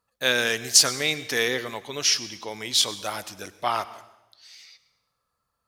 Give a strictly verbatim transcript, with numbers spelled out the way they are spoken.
Eh, inizialmente erano conosciuti come i soldati del Papa.